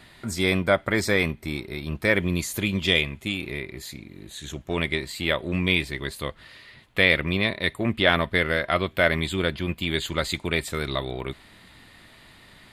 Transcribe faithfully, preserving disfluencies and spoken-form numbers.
Azienda presenti in termini stringenti, eh, si, si suppone che sia un mese questo termine, ecco, un piano per adottare misure aggiuntive sulla sicurezza del lavoro.